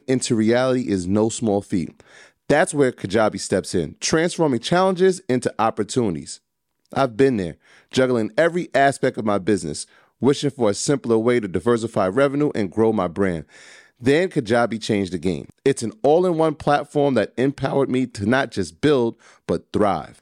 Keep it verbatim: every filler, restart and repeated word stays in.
into reality is no small feat. That's where Kajabi steps in, transforming challenges into opportunities. I've been there, juggling every aspect of my business, wishing for a simpler way to diversify revenue and grow my brand. Then Kajabi changed the game. It's an all-in-one platform that empowered me to not just build, but thrive.